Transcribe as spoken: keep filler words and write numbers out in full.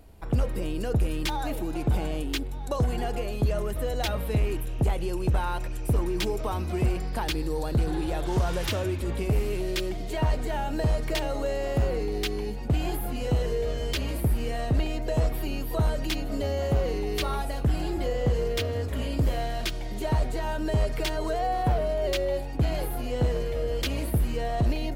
No pain, no gain, we feel the pain, but we no gain, yeah, we still have faith. Daddy, we back, so we hope and pray. Cause me know one day we are go have a story to tell. Jaja make a way. This year, this year, me beg for forgiveness. Father, clean the, clean the. Jaja make a way. This year, this year, me